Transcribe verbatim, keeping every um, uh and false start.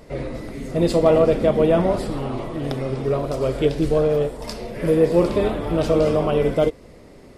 En esos valores que apoyamos y, y nos vinculamos a cualquier tipo de, de deporte, no solo en lo mayoritario.